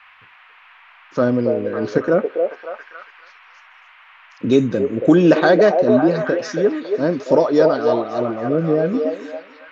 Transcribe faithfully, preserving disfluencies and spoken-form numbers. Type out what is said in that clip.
فاهم ال- الفكره؟ جدا، وكل حاجه كان ليها تاثير، فاهم، في رايي انا على على العموم يعني.